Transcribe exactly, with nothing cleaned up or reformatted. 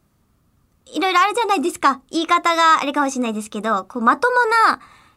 いろいろあるじゃないですか。言い方があれかもしれないですけど、こう、まともな